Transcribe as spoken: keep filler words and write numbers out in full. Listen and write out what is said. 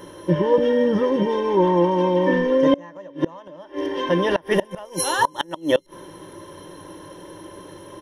Trên Nga có giọng gió nữa, hình như là phía Đánh Vân, à. Anh Long Nhật.